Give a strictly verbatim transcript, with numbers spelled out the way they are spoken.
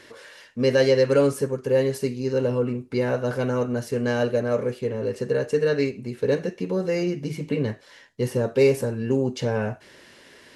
medalla de bronce por tres años seguidos en las Olimpiadas, ganador nacional, ganador regional, etcétera, etcétera, de diferentes tipos de disciplinas, ya sea pesas, lucha.